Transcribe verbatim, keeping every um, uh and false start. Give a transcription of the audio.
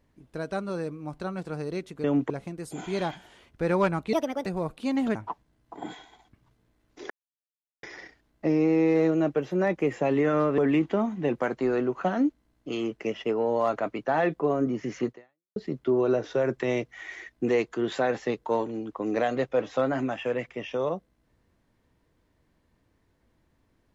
tratando de mostrar nuestros derechos y que la gente supiera. Pero bueno, quiero que me cuentes vos, ¿quién es Vera? Eh, una persona que salió de pueblito del partido de Luján y que llegó a Capital con diecisiete años y tuvo la suerte de cruzarse con, con grandes personas mayores que yo.